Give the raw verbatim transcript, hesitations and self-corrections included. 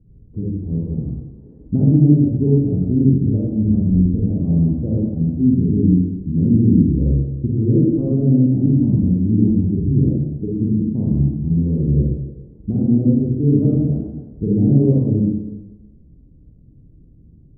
Magnum Broadcasting is a production company set up by myself and Steve Levine many years ago to create programming and content we wanted to hear but couldn't find on the radio. Magnum still does that, but now we're offering